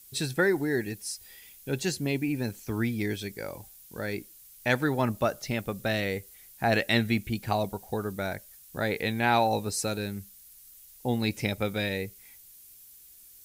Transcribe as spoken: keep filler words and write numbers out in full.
which is very weird. It's, you know, just maybe even three years ago, right? Everyone but Tampa Bay had an M V P caliber quarterback, right? And now all of a sudden, only Tampa Bay